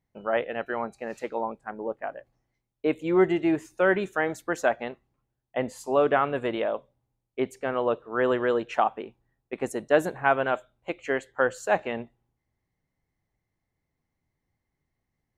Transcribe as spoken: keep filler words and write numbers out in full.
right? And everyone's going to take a long time to look at it. If you were to do thirty frames per second and slow down the video, it's going to look really, really choppy because it doesn't have enough pictures per second